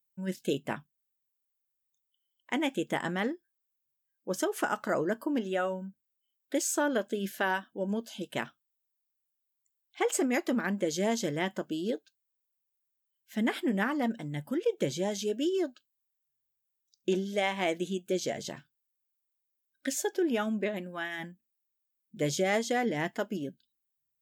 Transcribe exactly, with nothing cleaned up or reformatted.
with تيتا. أنا تيتا أمل، وسوف أقرأ لكم اليوم قصة لطيفة ومضحكة. هل سمعتم عن دجاجة لا تبيض؟ فنحن نعلم أن كل الدجاج يبيض إلا هذه الدجاجة. قصة اليوم بعنوان دجاجة لا تبيض.